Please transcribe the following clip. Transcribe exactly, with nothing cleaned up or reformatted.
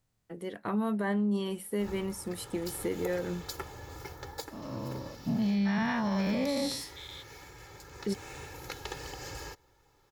Ama ben niyeyse Venüs'müş gibi hissediyorum. Hmm, ne olabilir?